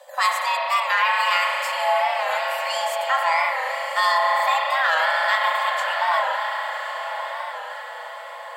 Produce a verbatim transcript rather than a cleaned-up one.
Requested that I react to Moonfree's cover of Thank God I'm a Country Boy.